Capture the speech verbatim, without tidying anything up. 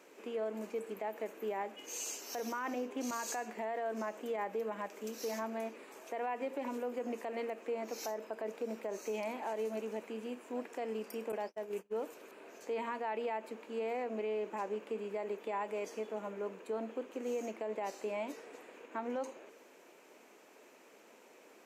थी और मुझे विदा करती आज, पर माँ नहीं थी। माँ का घर और माँ की यादें वहाँ थी। तो यहाँ मैं दरवाजे पे हम लोग जब निकलने लगते हैं तो पैर पकड़ के निकलते हैं। और ये मेरी भतीजी शूट कर ली थी थोड़ा सा वीडियो। तो यहाँ गाड़ी आ चुकी है, मेरे भाभी के जीजा लेके आ गए थे, तो हम लोग जौनपुर के लिए निकल जाते हैं। हम लोग